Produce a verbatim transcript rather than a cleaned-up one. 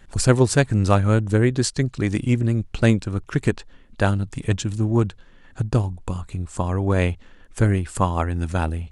For several seconds I heard very distinctly the evening plaint of a cricket down at the edge of the wood, a dog barking far away, very far in the valley.